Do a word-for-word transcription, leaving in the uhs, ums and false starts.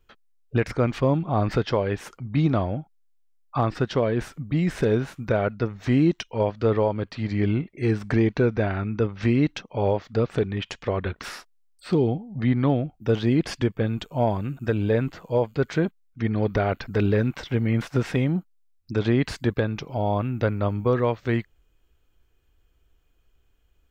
Let's confirm answer choice B now. Answer choice B says that the weight of the raw material is greater than the weight of the finished products. So we know the rates depend on the length of the trip. We know that the length remains the same. The rates depend on the number of vehicles.